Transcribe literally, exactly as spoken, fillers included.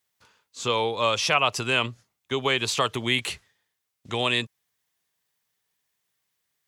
So uh, shout out to them. Good way to start the week going in.